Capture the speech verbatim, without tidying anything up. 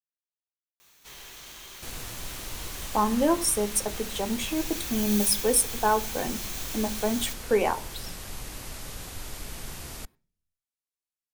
Bonneville sits at the juncture between the Swiss Val Thorens and the French Prealps.